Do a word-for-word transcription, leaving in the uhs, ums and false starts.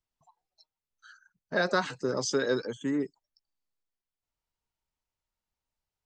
هي تحت اصل ال- في